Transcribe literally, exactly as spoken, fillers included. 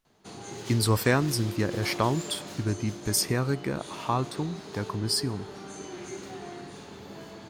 Insofern sind wir erstaunt über die bisherige Haltung der Kommission.